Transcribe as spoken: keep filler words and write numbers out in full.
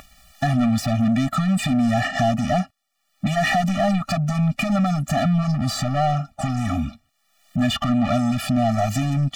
أهلا وسهلا بكم في مياه هادئة. مياه هادئة يقدم كلمة التأمل والصلاة كل يوم. نشكر مؤلفنا العظيم